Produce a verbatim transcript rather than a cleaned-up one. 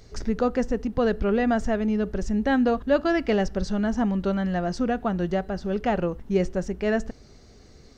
Explicó que este tipo de problemas se ha venido presentando luego de que las personas amontonan la basura cuando ya pasó el carro y esta se queda hasta